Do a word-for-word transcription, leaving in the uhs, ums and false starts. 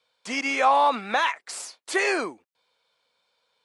D D R Max two.